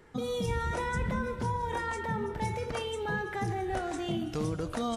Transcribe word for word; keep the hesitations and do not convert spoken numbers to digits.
తోడుకో